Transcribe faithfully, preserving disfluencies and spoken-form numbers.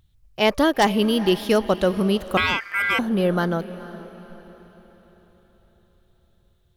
এটা কাহিনী দেশীয় পটভূমিত নিৰ্মাণত